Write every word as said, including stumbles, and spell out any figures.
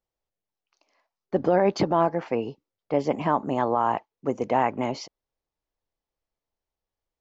The blurry tomography doesn't help me a lot with the diagnosis.